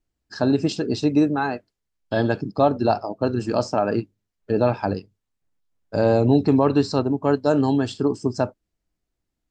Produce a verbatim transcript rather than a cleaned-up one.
خلي في شر- شريك جديد معاك، فاهم؟ لكن كارد لا، او كارد مش بيأثر على ايه الاداره الحاليه. آه ممكن برضو يستخدموا كارد ده ان هم يشتروا اصول ثابته.